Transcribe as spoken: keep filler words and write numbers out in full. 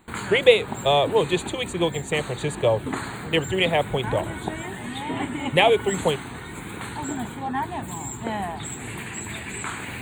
Green Bay, uh, well, just two weeks ago against San Francisco, they were three and a half point dogs. Now they're three point.